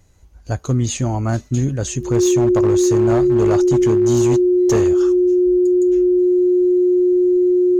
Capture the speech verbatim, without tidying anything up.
La commission a maintenu la suppression par le Sénat de l'article dix-huit ter.